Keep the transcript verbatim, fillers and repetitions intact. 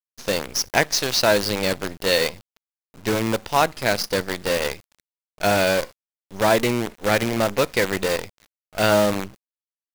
things. Exercising every day. Doing the podcast every day. Uh, writing, writing my book every day. Um,